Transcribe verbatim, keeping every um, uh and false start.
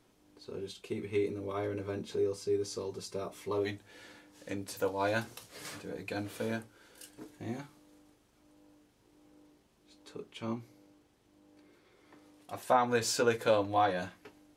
So just keep heating the wire and eventually you'll see the solder start flowing into the wire. I'll do it again for you. Here. Just touch on. I found this silicone wire